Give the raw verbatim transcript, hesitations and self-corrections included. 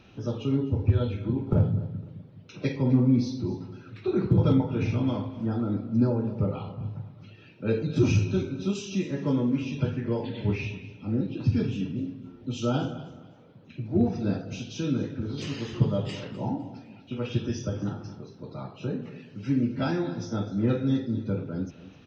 zaczęły popierać grupę ekonomistów, których potem określono mianem neoliberalnym. I cóż, cóż ci ekonomiści takiego głosili? A mianowicie twierdzili, że główne przyczyny kryzysu gospodarczego, czy właściwie tej stagnacji gospodarczej, wynikają z nadmiernej interwencji